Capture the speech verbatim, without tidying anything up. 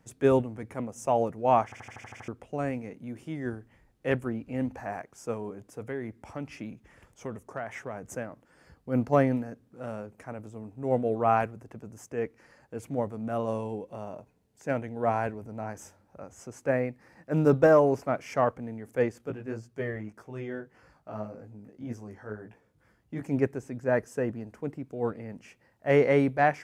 build and become a solid wash. You're playing it, you hear every impact, so it's a very punchy sort of crash ride sound. When playing it uh, kind of as a normal ride with the tip of the stick, it's more of a mellow uh, sounding ride with a nice uh, sustain. And the bell is not sharpened in your face, but it is very clear uh, and easily heard. You can get this exact Sabian twenty-four inch A A Bash